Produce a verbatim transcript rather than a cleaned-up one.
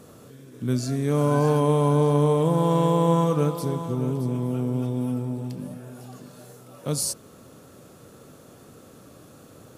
لزيارتكم.